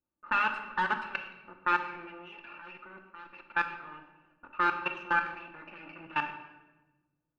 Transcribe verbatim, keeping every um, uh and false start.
Clouds gravitate upon an immediate hyperthermic particle upon which water vapor can conduct.